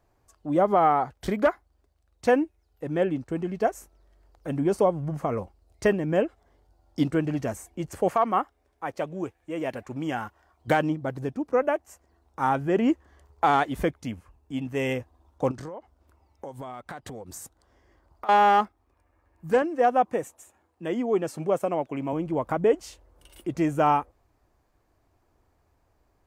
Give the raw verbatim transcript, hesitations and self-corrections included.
we have a Trigger, ten milliliters in twenty liters, and we also have Buffalo, ten milliliters in twenty liters. It's for farmer achague yeye atatumia gani, but the two products are very uh, effective in the control of uh, cutworms. Uh, then the other pests, na hiyo inasumbua sana wakulima wengi wa cabbage, it is a uh,